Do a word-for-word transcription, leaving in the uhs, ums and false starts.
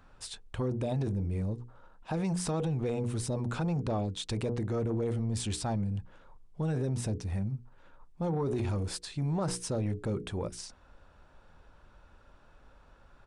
Toward the end of the meal, having sought in vain for some cunning dodge to get the goat away from Mister Simon, one of them said to him, "My worthy host, you must sell your goat to us."